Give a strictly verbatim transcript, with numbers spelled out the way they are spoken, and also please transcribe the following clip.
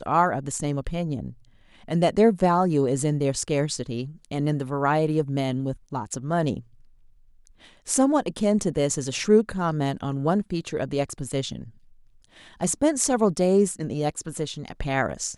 are of the same opinion, and that their value is in their scarcity and in the variety of men with lots of money. Somewhat akin to this is a shrewd comment on one feature of the exposition. I spent several days in the exposition at Paris.